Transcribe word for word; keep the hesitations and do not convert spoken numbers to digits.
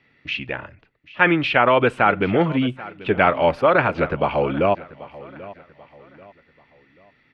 نوشیدند. همین شراب سر به مهری که در آثار حضرت بهاءالله